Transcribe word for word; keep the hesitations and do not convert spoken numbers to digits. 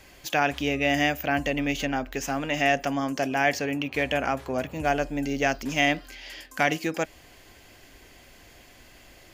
Install किए गए हैं। फ्रंट एनिमेशन आपके सामने है। तमाम तरह लाइट्स और इंडिकेटर आपको वर्किंग हालत में दी जाती हैं। गाड़ी के ऊपर